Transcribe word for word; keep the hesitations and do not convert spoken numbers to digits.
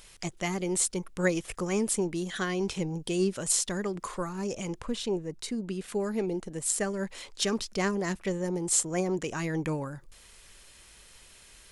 At that instant Braith, glancing behind him, gave a startled cry and, pushing the two before him into the cellar, jumped down after them and slammed the iron door.